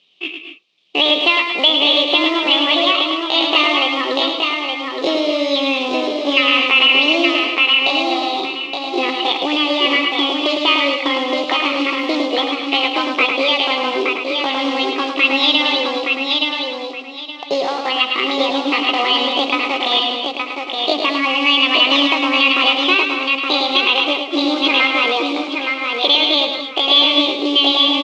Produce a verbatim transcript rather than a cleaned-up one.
De hecho, desde que tengo memoria he estado de novia. Y nada, para mí, eh, no sé, una vida más sencilla y con cosas más simples, pero compartida con, con un buen compañero y, y o con la familia misma, pero bueno, en este caso que, que estamos hablando de enamoramiento con una pareja, eh, me parece mucho más valioso. Creo que tener una